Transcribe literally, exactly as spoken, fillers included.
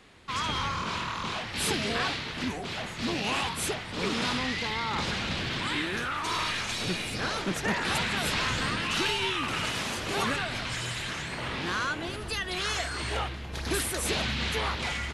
なめんじゃねえ。